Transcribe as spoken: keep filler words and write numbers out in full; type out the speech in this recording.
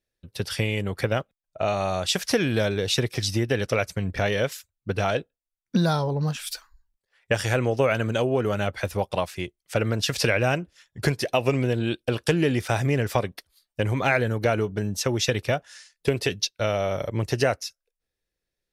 التدخين وكذا. آه شفت الشركة الجديدة اللي طلعت من بي آي إف بدائل؟ لا والله ما شفتها يا أخي. هالموضوع أنا من أول وأنا أبحث وأقرأ فيه، فلما شفت الإعلان كنت أظن من القلة اللي فاهمين الفرق، لأنهم أعلنوا قالوا بنسوي شركة تنتج آه منتجات